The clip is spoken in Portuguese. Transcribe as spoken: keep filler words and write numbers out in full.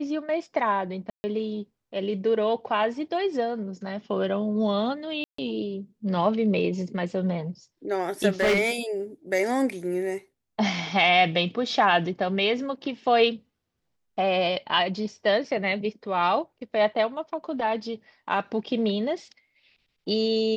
e o mestrado. Então, ele, ele durou quase dois anos, né? Foram um ano e nove meses, mais ou menos. Nossa, E foi, bem, bem longuinho, né? é, bem puxado. Então, mesmo que foi é, à distância, né, virtual, que foi até uma faculdade, a PUC Minas, e